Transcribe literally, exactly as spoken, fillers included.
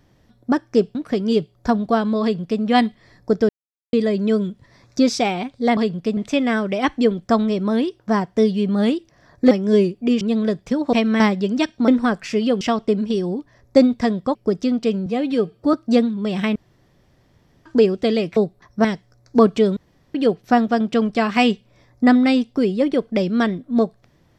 bắt kịp khởi nghiệp thông qua mô hình kinh doanh của tổ chức vì lợi nhuận, chia sẻ là mô hình kinh thế nào để áp dụng công nghệ mới và tư duy mới. Mọi người đi nhân lực thiếu hụt mà dẫn dắt minh hoạt sử dụng sau tìm hiểu tinh thần cốt của chương trình giáo dục quốc dân mười hai. Phát biểu tại lễ phục và Bộ trưởng Giáo dục Phan Văn Trung cho hay, năm nay Quỹ Giáo dục đẩy mạnh một